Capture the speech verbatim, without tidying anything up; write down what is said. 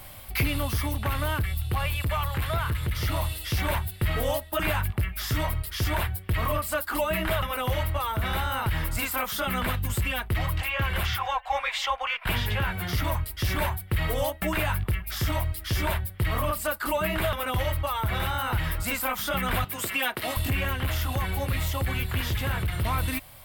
Кинул шурбана, поебал уна. Шо, шо, опа-ля, шо, шо, рот закрой нам, опа, ага. Здесь Равшана Матусняк, будь реальным чуваком и все будет ништяк. Шо, шо, опа-ля, шо, шо, рот закрой нам, опа, ага. Здесь Равшана Матусняк, будь реальным чуваком и все будет ништяк.